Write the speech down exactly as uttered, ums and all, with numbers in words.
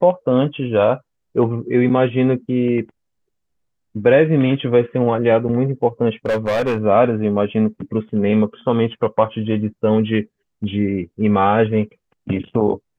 importante já. Eu, eu imagino que brevemente vai ser um aliado muito importante para várias áreas. Eu imagino que para o cinema, principalmente para a parte de edição de, de imagem, isso